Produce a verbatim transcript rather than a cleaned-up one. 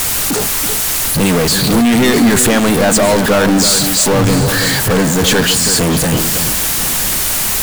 Anyways, when you hear your family, that's Olive Garden's slogan, but the church is the same thing.